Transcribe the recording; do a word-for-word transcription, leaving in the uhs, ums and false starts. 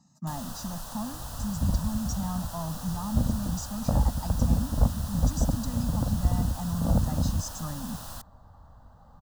Chillicothe is the tiny town of Yarmouth, Nova Scotia at eighteen, with just a dirty hockey bag and an audacious dream.